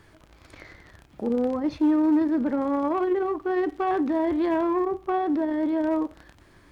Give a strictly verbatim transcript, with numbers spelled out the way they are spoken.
Ko es jums, brāļukai, padariau, padariau,